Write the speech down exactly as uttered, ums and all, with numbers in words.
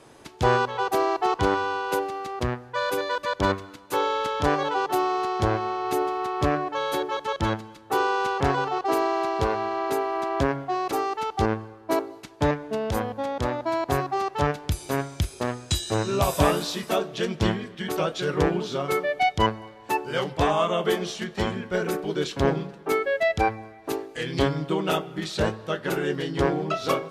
La falsità gentil tu tace rosa, è un paraben sutil per poder scont, e il nin d'una bissetta gremegnosa